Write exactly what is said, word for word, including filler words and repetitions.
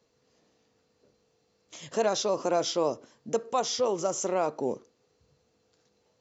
хорошо хорошо да пошел засраку